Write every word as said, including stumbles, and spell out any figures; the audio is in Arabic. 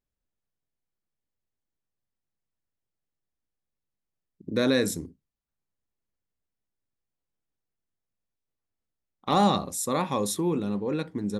ده لازم. اه الصراحة اصول، انا بقول لك من زمان